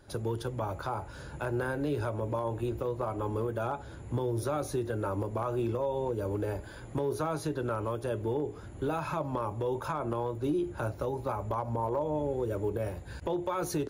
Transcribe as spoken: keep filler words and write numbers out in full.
จะโบจะบาค่ะอันนั้นนี่ค่ะมาบางกีตัวตาน้องไม่ได้มงซาเสดนามาบากีโลอย่างวันนี้มงซาเสดนาน้องใจโบละหามาโบค่ะน้องดีหาตัวตาบามาโลอย่างวันนี้ปุ๊บป้าเสด